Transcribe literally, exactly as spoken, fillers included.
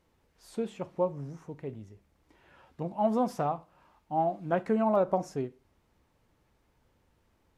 ce sur quoi vous vous focalisez. Donc en faisant ça, en accueillant la pensée,